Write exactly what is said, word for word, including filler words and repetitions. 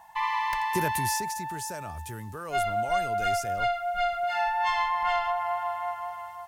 Get up to sixty percent off during Burrow's Memorial Day sale